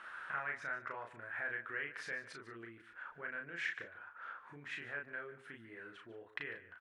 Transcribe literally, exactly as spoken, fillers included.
Alexandrovna had a great sense of relief when Anushka, whom she had known for years, walked in.